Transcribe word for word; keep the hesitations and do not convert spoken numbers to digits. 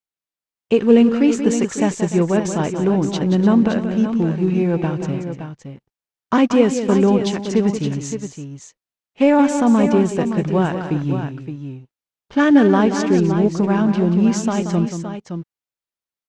It will increase the success of your website launch and the number of people who hear about it. Ideas for launch activities. Here are some ideas that could work for you. Plan a live stream walk around your new site on